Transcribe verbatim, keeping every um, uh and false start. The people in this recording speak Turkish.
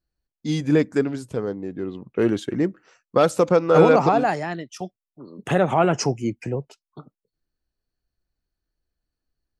iyi dileklerimizi temenni ediyoruz burada, öyle söyleyeyim. Verstappen'le alakalı... hala yani çok Perez hala çok iyi pilot.